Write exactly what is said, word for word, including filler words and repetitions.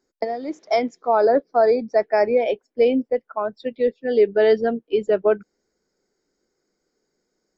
Analyst and scholar Fareed Zakaria explains that constitutional liberalism is about